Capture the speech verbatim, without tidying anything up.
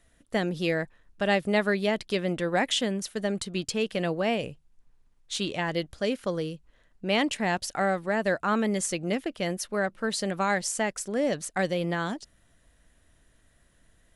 them here, but I've never yet given directions for them to be taken away." She added playfully, "Man-traps are of rather ominous significance where a person of our sex lives, are they not?"